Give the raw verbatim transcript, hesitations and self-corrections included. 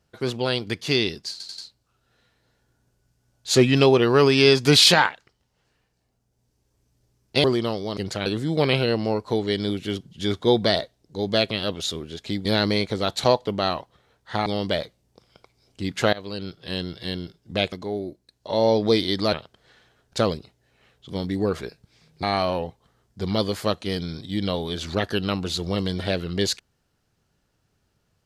Let's blame the kids. So you know what it really is? The shot. And really don't want to tie. If you want to hear more COVID news, just just go back. Go back in episode. Just keep, you know what I mean? Because I talked about how going back. Keep traveling and, and back and go all the way. It like I'm telling you. It's going to be worth it. Now, the motherfucking, you know, is record numbers of women having miscarriages.